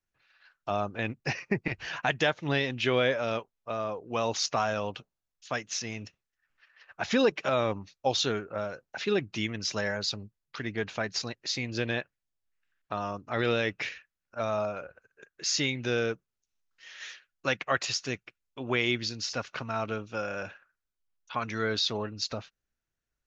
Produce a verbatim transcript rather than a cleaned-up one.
Um, and I definitely enjoy a, a well-styled fight scene. I feel like um also uh I feel like Demon Slayer has some pretty good fight sl scenes in it. Um, I really like uh seeing the like artistic waves and stuff come out of uh Tanjiro's sword and stuff.